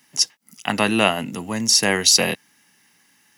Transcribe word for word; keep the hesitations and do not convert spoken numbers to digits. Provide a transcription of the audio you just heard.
And I learnt that when Sarah said,